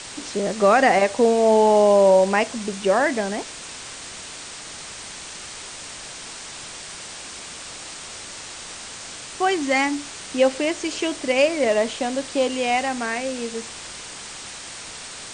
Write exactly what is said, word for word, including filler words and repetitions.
E agora é com o Michael B. Jordan, né? Pois é. E eu fui assistir o trailer achando que ele era mais